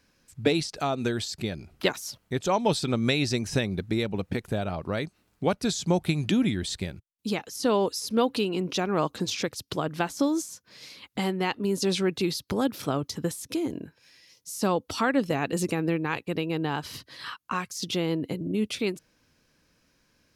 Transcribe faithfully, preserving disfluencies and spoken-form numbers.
based on their skin. Yes. It's almost an amazing thing to be able to pick that out, right? What does smoking do to your skin? Yeah, so smoking in general constricts blood vessels, and that means there's reduced blood flow to the skin. So part of that is, again, they're not getting enough oxygen and nutrients.